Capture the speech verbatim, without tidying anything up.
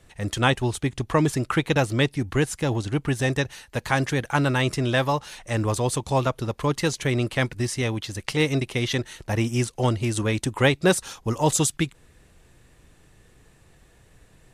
And tonight we'll speak to promising cricketers Matthew Britzker, who's represented the country at under nineteen level and was also called up to the Proteas training camp this year, which is a clear indication that he is on his way to greatness. We'll also speak